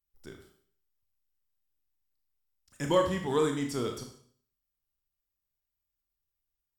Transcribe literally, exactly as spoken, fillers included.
And more people really need to, to